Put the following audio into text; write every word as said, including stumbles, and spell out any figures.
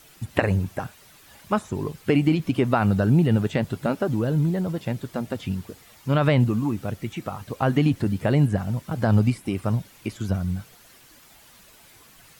i trenta, ma solo per i delitti che vanno dal millenovecentottantadue al millenovecentottantacinque, non avendo lui partecipato al delitto di Calenzano a danno di Stefano e Susanna.